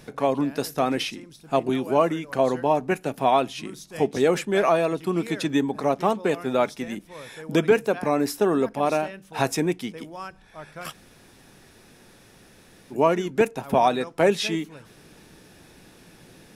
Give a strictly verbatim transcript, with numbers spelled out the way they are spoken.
کارون ته ستانه شي. هغوی غواړي کاروبار بیرته فعال شي، خو په یو شمېر ایالتونو کې چې دیموکراتان په اقتدار کې دي د بیرته پرانیستلو لپاره هڅې نه کیږي. غواړي بیرته فعالیت پیل شي